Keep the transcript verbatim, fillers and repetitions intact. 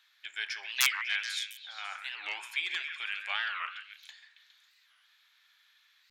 individual maintenance uh, in a low feed input environment.